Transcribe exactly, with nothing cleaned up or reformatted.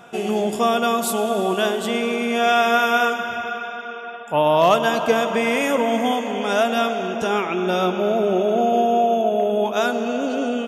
خلصوا نجيا قال كبيرهم ألم تعلموا أن